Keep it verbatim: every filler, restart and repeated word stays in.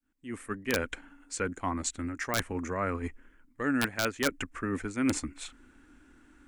"You forget," said Conniston, a trifle dryly. "Bernard has yet to prove his innocence."